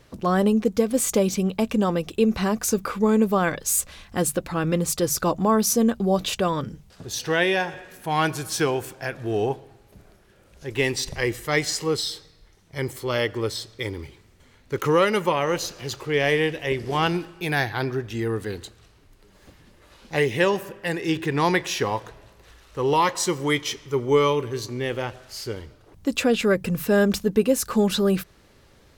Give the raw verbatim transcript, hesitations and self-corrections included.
outlining the devastating economic impacts of coronavirus as the Prime Minister Scott Morrison watched on. Australia finds itself at war against a faceless and flagless enemy. The coronavirus has created a one in a hundred year event, a health and economic shock, the likes of which the world has never seen. The Treasurer confirmed the biggest quarterly